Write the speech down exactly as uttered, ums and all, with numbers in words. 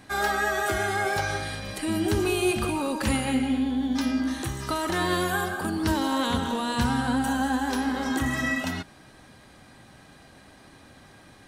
ถึงมีคู่แข่งก็รักคุณมากกว่า